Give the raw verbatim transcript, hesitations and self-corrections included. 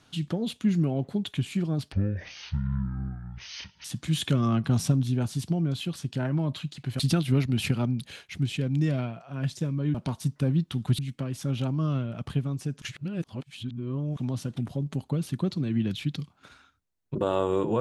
j'y pense, plus je me rends compte que suivre un sport, c'est, c'est plus qu'un, qu'un simple divertissement, bien sûr, c'est carrément un truc qui peut faire... Tiens, tu vois, je me suis, ram... je me suis amené à, à acheter un maillot à partie de ta vie, de ton côté du Paris Saint-Germain, euh, après vingt-sept ans. Je commence à comprendre pourquoi. C'est quoi ton avis là-dessus, toi ? Bah euh, ouais.